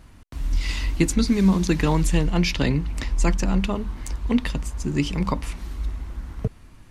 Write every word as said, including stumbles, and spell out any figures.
Jetzt müssen wir mal unsere grauen Zellen anstrengen, sagte Anton und kratzte sich am Kopf.